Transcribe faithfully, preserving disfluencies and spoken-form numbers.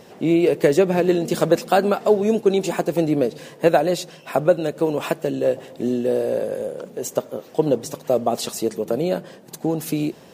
كجبهة للانتخابات القادمة أو يمكن يمشي حتى في اندماج. هذا علاش حبذنا كونه حتى ال ال قمنا باستقطاب بعض الشخصيات الوطنية تكون في